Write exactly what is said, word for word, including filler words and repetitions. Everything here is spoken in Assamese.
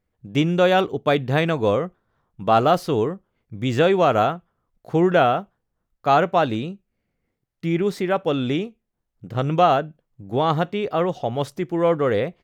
দীন দয়াল উপাধ্যায় নগৰ, বালাছোৰ, বিজয়ৱাড়া, খুড়ডা, কাড়পালি, তিৰুচিৰাপল্লী, ধনবাদ, গুৱাহাটী আৰু সমষ্টিপুৰৰ দৰে